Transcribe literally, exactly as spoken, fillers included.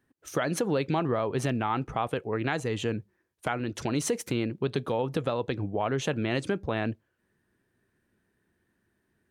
Friends of Lake Monroe is a nonprofit organization founded in twenty sixteen with the goal of developing a watershed management plan